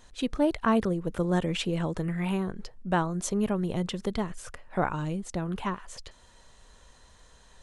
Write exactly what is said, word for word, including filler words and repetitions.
She played idly with the letter she held in her hand, balancing it on the edge of the desk, her eyes downcast.